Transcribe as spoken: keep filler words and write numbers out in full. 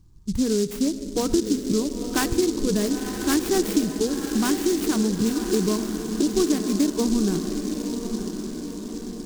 রয়েছে পটচিত্র, কাঠের খোদাই, কাঁসার শিল্প, বাঁশের সামগ্রী এবং উপজাতিদের গহনা।